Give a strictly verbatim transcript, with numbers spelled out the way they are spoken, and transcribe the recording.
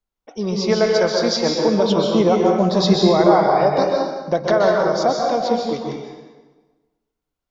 Inicia l'exercici al punt de sortida on se situarà la vareta de cara al traçat del circuit.